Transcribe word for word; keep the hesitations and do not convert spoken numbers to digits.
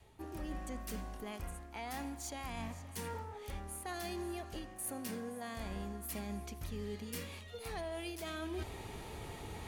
We did the flex and chat. Sign your it's on the line. Santa cutie, hurry down.